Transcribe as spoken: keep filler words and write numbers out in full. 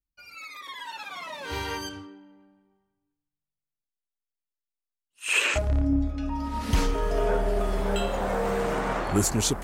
Listener support.